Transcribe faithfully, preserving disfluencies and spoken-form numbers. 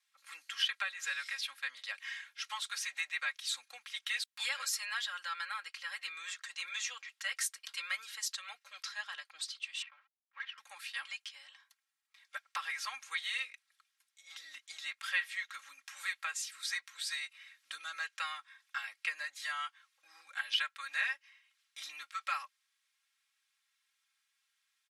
Vous ne touchez pas les allocations familiales. Je pense que c'est des débats qui sont compliqués. Hier au Sénat, Gérald Darmanin a déclaré des mesures, que des mesures du texte étaient manifestement contraires à la Constitution. Oui, je vous confirme. Lesquelles ? Bah, par exemple, vous voyez, il, il est prévu que vous ne pouvez pas, si vous épousez demain matin un Canadien ou un Japonais, il ne peut pas